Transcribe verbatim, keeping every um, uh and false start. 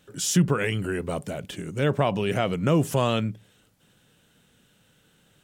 super angry about that too. They're probably having no fun.